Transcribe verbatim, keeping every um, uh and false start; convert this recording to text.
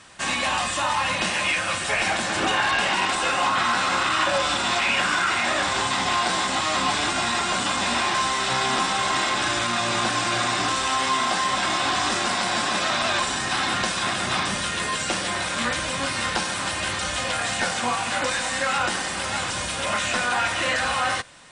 One question, or should I get on?